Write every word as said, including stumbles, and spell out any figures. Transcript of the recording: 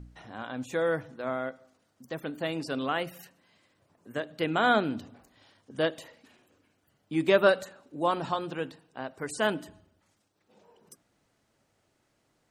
Uh, I'm sure there are different things in life that demand that you give it one hundred percent.